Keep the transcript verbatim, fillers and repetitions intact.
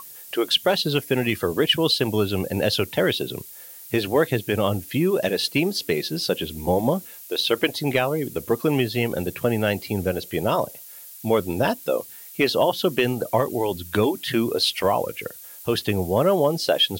To express his affinity for ritual symbolism and esotericism, his work has been on view at esteemed spaces such as MoMA, the Serpentine Gallery, the Brooklyn Museum, and the twenty nineteen Venice Biennale. More than that, though, he has also been the art world's go-to astrologer, hosting one-on-one sessions